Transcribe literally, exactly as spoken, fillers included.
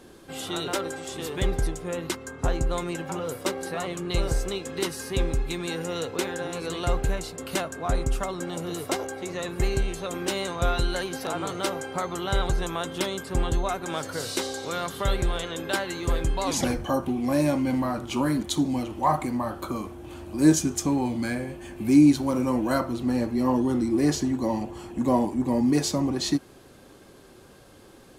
Shit, I know that you should. Spend it too petty. How you gon' meet the plug? Fuck how you niggas sneak this, see me, give me a hood. Weird nigga location kept, why you trolling the hood? She say, V, you so mean, why I love you so I don't know. Purple Lamb was in my dream, too much walk in my crib. Where I'm from, you ain't indicted, you ain't boss. He say, Purple Lamb in my drink, too much walk in my cup. Listen to him, man. V's one of them rappers, man. If you don't really listen, you gon' you gon' you gon' miss some of the shit.